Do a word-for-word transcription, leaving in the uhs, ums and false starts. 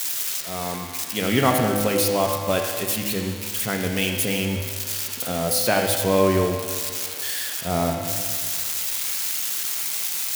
Um, you know, you're not going to replace luck, but if you can kind of maintain uh, status quo, you'll uh,